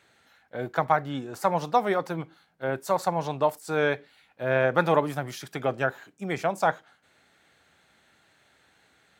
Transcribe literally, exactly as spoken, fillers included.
kampanii samorządowej, o tym, co samorządowcy będą robić w najbliższych tygodniach i miesiącach.